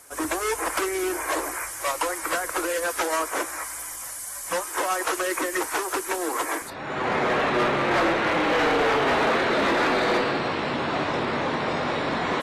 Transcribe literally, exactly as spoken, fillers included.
The wolves, please, are going back to the airport. Don't try to make any stupid moves.